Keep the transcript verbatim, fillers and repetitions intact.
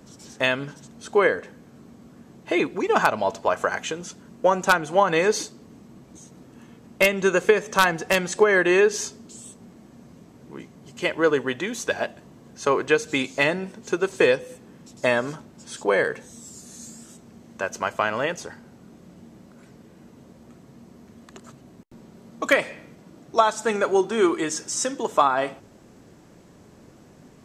m squared. Hey, we know how to multiply fractions. one times one is, n to the fifth times m squared is, we, you can't really reduce that, so it would just be n to the fifth m squared. That's my final answer. Okay, last thing that we'll do is simplify